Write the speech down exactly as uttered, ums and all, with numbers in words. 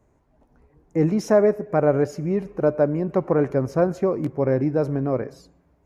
Elizabeth para recibir tratamiento por el cansancio y por heridas menores.